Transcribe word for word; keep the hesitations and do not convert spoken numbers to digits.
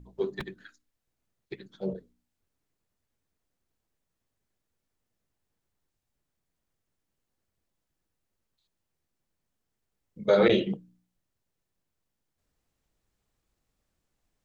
au télétravail. Bah oui.